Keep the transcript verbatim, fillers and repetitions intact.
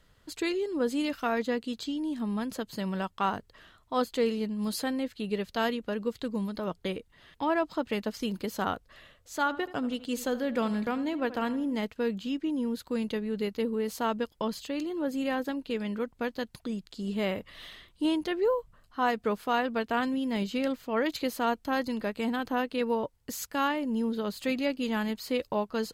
Australian वज़ीर ख़ारजा की चीनी हम मनसब से मुलाकात, ऑस्ट्रेलियन मुसन्निफ की गिरफ्तारी पर गुफ्तगू मुतवक्के। और अब खबरें तफसील के साथ। साबिक़ अमरीकी सदर डोनाल्ड ट्रंप ने बरतानवी नेटवर्क जी बी न्यूज़ को इंटरव्यू देते हुए साबिक़ ऑस्ट्रेलियन वज़ीर आज़म केविन रुड पर तनक़ीद की है। ये interview high profile बरतानवी Nigel forage के साथ था, जिनका कहना था कि वो स्काई न्यूज़ ऑस्ट्रेलिया की जानिब से ऑकस